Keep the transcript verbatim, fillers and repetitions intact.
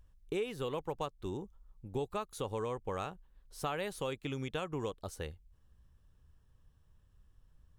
এই জলপ্ৰপাতটো গোকাক চহৰৰ পৰা চাৰে ছয় কিলোমিটাৰ দূৰত আছে।